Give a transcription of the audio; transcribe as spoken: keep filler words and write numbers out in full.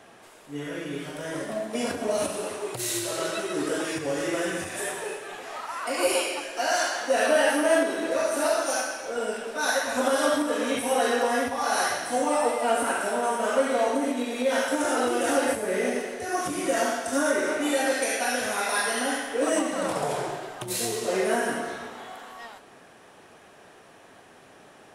เนี่ยไม่มีทำได้เนี่ยพวกตอนนั้นที่อยู่จะมีหัวดีไหมไอ้เออแต่แม่เขาเล่นก็เขาเออป้าทำไมต้องพูดอย่างนี้เพราะอะไรรู้ไหมเพราะอะไรเพราะว่าองค์กษัตริย์ของเราไม่ยอมให้มีเนี่ยข้าเลยใช่เผยแต่ว่าคิดเหรอใช่นี่เราจะเก็บตังค์ไปหาการกันไหมเฮ้ยพูดไปนั่น